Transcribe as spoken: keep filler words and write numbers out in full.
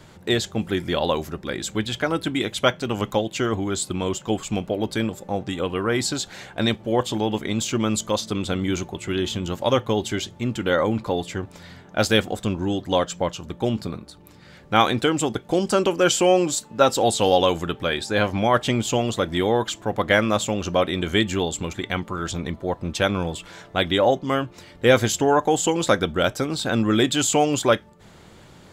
is completely all over the place, which is kind of to be expected of a culture who is the most cosmopolitan of all the other races and imports a lot of instruments, customs and musical traditions of other cultures into their own culture, as they have often ruled large parts of the continent. Now, in terms of the content of their songs, that's also all over the place. They have marching songs like the Orcs, propaganda songs about individuals, mostly emperors and important generals, like the Altmer. They have historical songs like the Bretons, and religious songs like